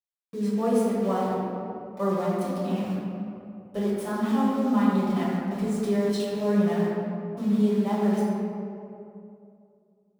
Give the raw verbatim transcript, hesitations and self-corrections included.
whose voice it was, or whence it came, but it somehow reminded him of his dearest Florina, whom he had never seen.